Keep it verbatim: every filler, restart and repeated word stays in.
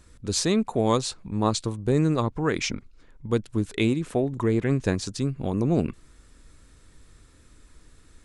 The same cause must have been in operation, but with eighty-fold greater intensity on the Moon.